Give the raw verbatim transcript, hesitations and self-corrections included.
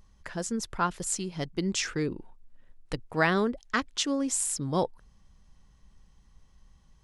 Cousin's prophecy had been true. The ground actually smoked.